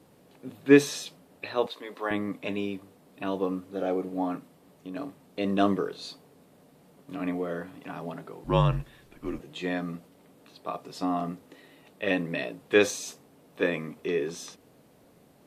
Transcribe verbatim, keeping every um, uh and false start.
this helps me bring any album that I would want, you know, in numbers. You know, anywhere, you know, I want to go run, I go to the gym, just pop this on, and man, this thing is